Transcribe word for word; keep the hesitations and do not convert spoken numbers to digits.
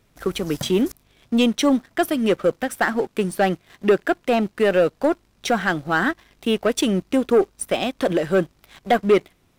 không trăm mười chín. Nhìn chung, các doanh nghiệp hợp tác xã hộ kinh doanh được cấp tem quy rờ code cho hàng hóa thì quá trình tiêu thụ sẽ thuận lợi hơn. Đặc biệt,